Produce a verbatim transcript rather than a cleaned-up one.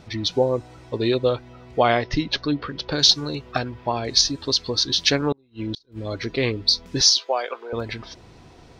use one or the other, why I teach blueprints personally, and why C plus plus is generally used in larger games. This is why Unreal Engine four